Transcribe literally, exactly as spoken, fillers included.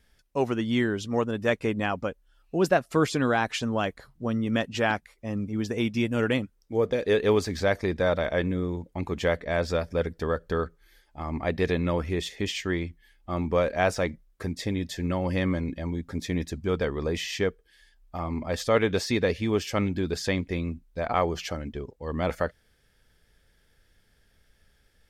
over the years, more than a decade now. But what was that first interaction like when you met Jack and he was the A D at Notre Dame? Well, that, it, it was exactly that. I, I knew Uncle Jack as athletic director. Um, I didn't know his history, um, but as I continued to know him and, and we continued to build that relationship, um, I started to see that he was trying to do the same thing that I was trying to do. Or a matter of fact,